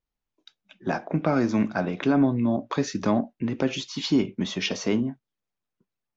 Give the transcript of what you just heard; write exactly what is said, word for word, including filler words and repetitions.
La comparaison avec l'amendement précédent n'est pas justifiée, monsieur Chassaigne.